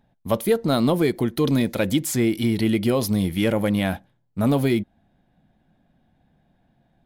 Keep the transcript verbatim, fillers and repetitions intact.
В ответ на новые культурные традиции и религиозные верования, на новые